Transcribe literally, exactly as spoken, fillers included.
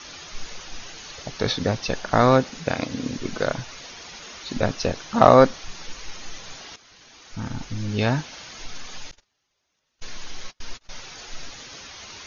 Atau sudah check out, dan ini juga sudah check out. Nah, ini dia.